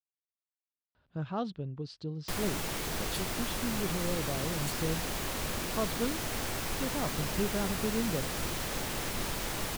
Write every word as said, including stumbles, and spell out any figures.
Her husband was still asleep, but she pushed him with her elbow and said, "Husband, get up and peep out of the window."